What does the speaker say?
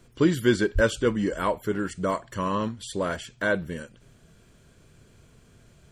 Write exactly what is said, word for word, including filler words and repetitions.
please visit s w outfitters dot com slash advent.